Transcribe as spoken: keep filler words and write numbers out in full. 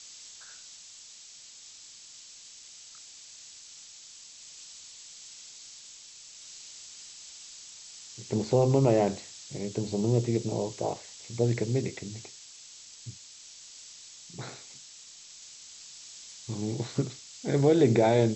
انت مصممة يعني يعني انت مصممة تيجي تنور تعرف تفضلي كملي كملي. بقول لك جعان.